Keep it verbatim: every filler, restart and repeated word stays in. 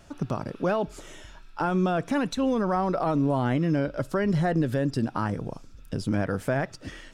Talk about it. Well, I'm uh, kind of tooling around online, and a, a friend had an event in Iowa, as a matter of fact.